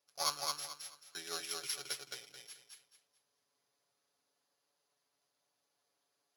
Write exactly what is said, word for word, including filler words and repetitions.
one month for your specific need.